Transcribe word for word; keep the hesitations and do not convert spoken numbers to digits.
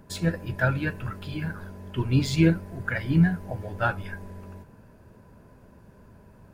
Grècia, Itàlia, Turquia, Tunísia, Ucraïna o Moldàvia.